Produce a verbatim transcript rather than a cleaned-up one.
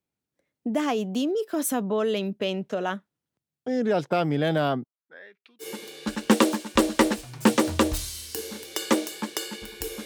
Dai, dimmi cosa bolle in pentola. In realtà Milena è tut